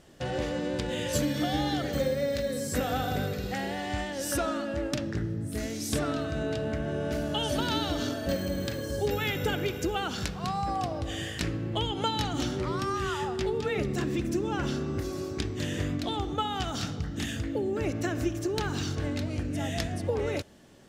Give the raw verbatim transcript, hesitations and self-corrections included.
Victoire.